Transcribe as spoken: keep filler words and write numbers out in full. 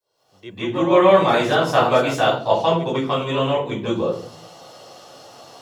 ডিব্ৰুগড়ৰ মাইজান চাহবাগিচাত অসম কবি সন্মিলনৰ উদ্যোগত